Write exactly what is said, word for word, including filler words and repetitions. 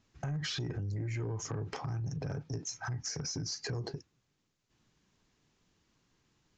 actually unusual for a planet that its axis is tilted.